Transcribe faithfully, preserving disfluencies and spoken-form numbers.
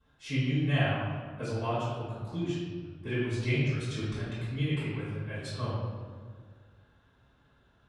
She knew now, as a logical conclusion, that it was dangerous to attempt to communicate with him at his home.